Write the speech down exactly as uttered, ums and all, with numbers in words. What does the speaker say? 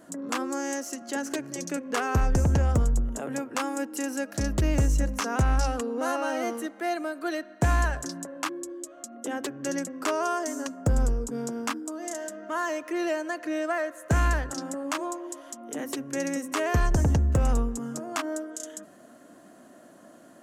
Мама, я сейчас как никогда влюблен. Я влюблен в эти закрытые сердца. Мама, я теперь могу летать. Я так далеко и надолго. Мои крылья накрывают сталь. Я теперь везде, но не дома.